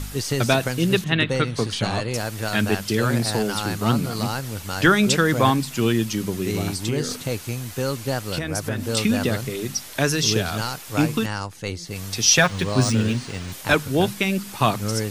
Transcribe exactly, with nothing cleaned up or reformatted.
This is about independent cookbook shops and the daring souls who run them. During Cherry Bomb's Julia Jubilee last year, Ken spent two decades as a chef, including to chef de cuisine at Wolfgang Puck's